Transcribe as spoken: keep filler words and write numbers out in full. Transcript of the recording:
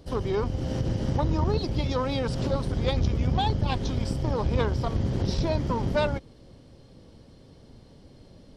Review. When you really get your ears close to the engine, you might actually still hear some gentle, very